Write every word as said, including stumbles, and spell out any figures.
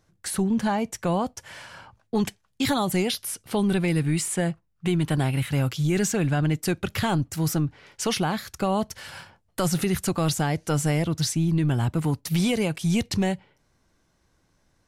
Gesundheit geht. Und ich kann als erstes von ihr wissen, wie man dann eigentlich reagieren soll, wenn man jetzt jemanden kennt, wo es ihm so schlecht geht, dass er vielleicht sogar sagt, dass er oder sie nicht mehr leben will. Wie reagiert man